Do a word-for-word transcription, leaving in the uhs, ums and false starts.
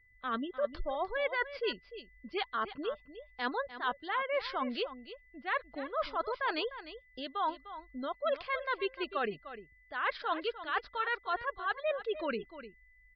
আমি তো থ হয়ে যাচ্ছি যে আপনি এমন সাপ্লায়ারের সঙ্গে যার কোনো সততা নেই এবং নকল খেলনা বিক্রি করে তার সঙ্গে কাজ করার কথা ভাবলেন কি করে?